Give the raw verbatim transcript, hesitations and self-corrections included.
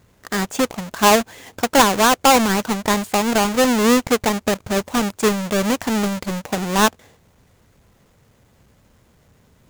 อาชีพของเขาเขากล่าวว่าเป้าหมายของการฟ้องร้องเรื่องนี้คือการเปิดเผยความจริงโดยไม่คำนึงถึงผลลัพธ์